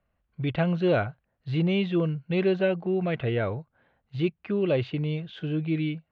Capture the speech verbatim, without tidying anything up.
बिथांजोआ जिनै जुन नैरोजा गु मायथाइयाव जीक्यू लाइसिनि सुजुगिरि